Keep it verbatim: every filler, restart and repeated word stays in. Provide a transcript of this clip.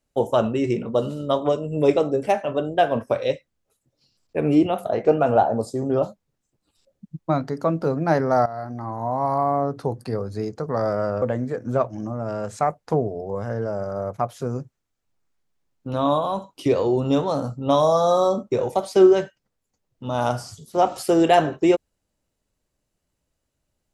một phần đi thì nó vẫn nó vẫn mấy con tướng khác nó vẫn đang còn khỏe. Em nghĩ nó phải cân bằng lại một xíu nữa. Mà cái con tướng này là nó thuộc kiểu gì, tức là đánh diện rộng, nó là sát thủ hay là pháp sư? Nó kiểu nếu mà nó kiểu pháp sư ấy, mà pháp sư đa mục tiêu.